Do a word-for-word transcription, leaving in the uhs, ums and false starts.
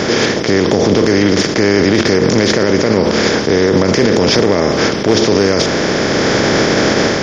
que el conjunto que dirige, que dirige Neska Garitano eh, mantiene, conserva puesto de